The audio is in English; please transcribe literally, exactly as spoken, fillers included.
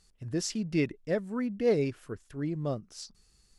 and this he did every day for three months.